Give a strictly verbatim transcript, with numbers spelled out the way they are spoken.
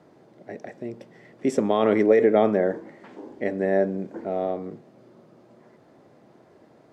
I, I think, piece of mono. He laid it on there, and then um,